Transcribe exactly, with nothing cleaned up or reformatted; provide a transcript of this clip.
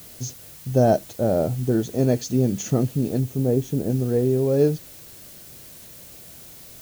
that uh, there's N X D and trunking information in the radio waves.